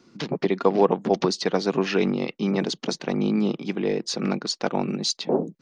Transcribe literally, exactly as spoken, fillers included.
Итогом переговоров в области разоружения и нераспространения является многосторонность.